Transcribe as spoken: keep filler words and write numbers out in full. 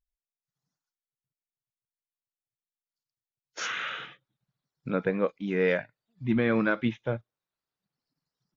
No tengo idea. Dime una pista.